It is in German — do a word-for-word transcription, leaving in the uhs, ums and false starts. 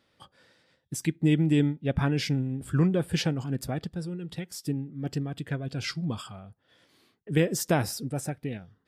Es gibt neben dem japanischen Flunderfischer noch eine zweite Person im Text, den Mathematiker Walter Schumacher. Wer ist das und was sagt er?